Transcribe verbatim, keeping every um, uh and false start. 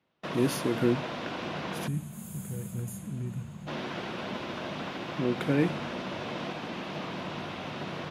Yes, okay. See? Okay, let's lead. Okay.